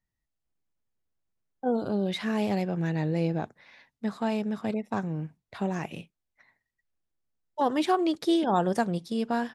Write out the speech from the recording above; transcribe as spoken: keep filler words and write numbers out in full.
เออ ๆ ใช่ อะไรประมาณนั้นเลย แบบไม่ค่อย ไม่ค่อยได้ฟังเท่าไร อ๋อ ไม่ชอบ Nicky เหรอ รู้จัก Nicky เปล่า?